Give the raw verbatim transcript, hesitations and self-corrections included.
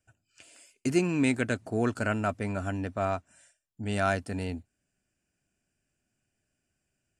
ඉතින් මේකට කෝල් කරන්න අපෙන් අහන්න එපා මේ ආයතනයේ